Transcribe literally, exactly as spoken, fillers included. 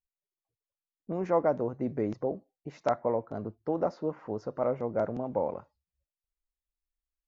Um jogador de beisebol está colocando toda a sua força para jogar uma bola.